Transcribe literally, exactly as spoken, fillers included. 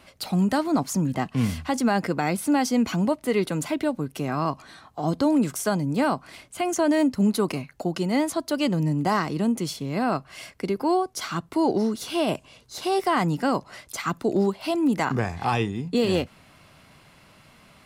정답은 없습니다. 음. 하지만 그 말씀하신 방법들을 좀 살펴볼게요. 어동육선은요. 생선은 동쪽에, 고기는 서쪽에 놓는다 이런 뜻이에요. 그리고 자포우해, 해가 아니고 자포우해입니다. 네, 아이. 예, 예.